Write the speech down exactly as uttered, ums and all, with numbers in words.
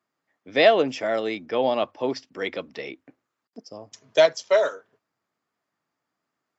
Vale and Charlie go on a post-breakup date. That's all. That's fair.